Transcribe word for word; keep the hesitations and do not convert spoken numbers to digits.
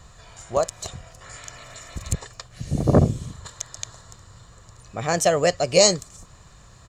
What? My hands are wet again.